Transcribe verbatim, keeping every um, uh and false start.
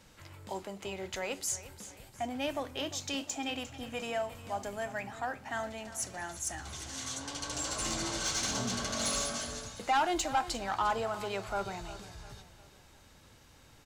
open theater drapes, and enable H D ten eighty p video while delivering heart-pounding surround sound. Without interrupting your audio and video programming.